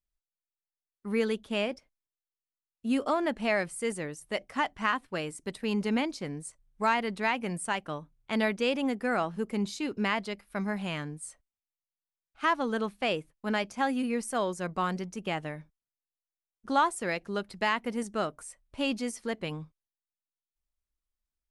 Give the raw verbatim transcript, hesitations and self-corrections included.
Really, kid? You own a pair of scissors that cut pathways between dimensions, ride a dragon cycle, and are dating a girl who can shoot magic from her hands. Have a little faith when I tell you your souls are bonded together. Glossaryck looked back at his books, pages flipping.